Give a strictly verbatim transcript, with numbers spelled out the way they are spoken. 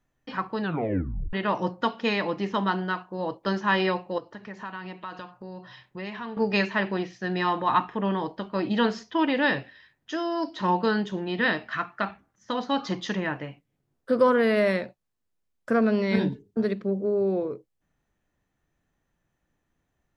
바꾸는 우리를 어떻게 어디서 만났고 어떤 사이였고 어떻게 사랑에 빠졌고 왜 한국에 살고 있으며 뭐 앞으로는 어떻고 이런 스토리를 쭉 적은 종이를 각각 써서 제출해야 돼. 그거를 그러면은 응. 사람들이 보고